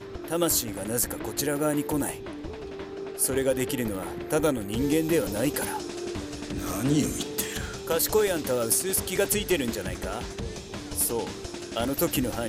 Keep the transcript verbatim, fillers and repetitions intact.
魂がなぜかこちら側に来ない。それができるのはただの人間ではないから。何を言っている。賢いあんたは薄々気がついてるんじゃないか。そう、あの時の犯